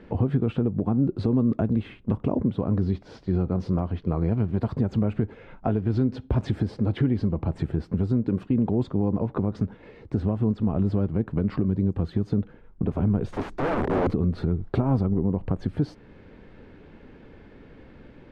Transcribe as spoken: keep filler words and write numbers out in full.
häufiger stelle, woran soll man eigentlich noch glauben, so angesichts dieser ganzen Nachrichtenlage? Ja, wir, wir dachten ja zum Beispiel alle, wir sind Pazifisten, natürlich sind wir Pazifisten, wir sind im Frieden groß geworden, aufgewachsen, das war für uns immer alles weit weg, wenn schlimme Dinge passiert sind und auf einmal ist das da und, und äh, klar sagen wir immer noch Pazifisten.